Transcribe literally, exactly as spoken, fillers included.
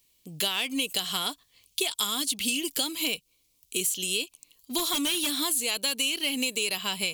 Guard نے کہا کہ آج بھیڑ کم ہے، اس لیے وہ ہمیں یہاں زیادہ دیر رہنے دے رہا ہے۔